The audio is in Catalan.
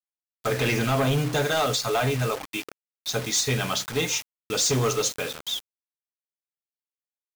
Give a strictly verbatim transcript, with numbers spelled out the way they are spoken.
perquè li donava íntegre el salari de la botiga, satisfent amb escreix les seues despeses.